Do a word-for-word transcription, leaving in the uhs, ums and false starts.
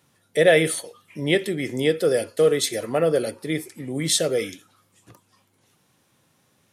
Era hijo, nieto y bisnieto de actores y hermano de la actriz Louisa Bailey.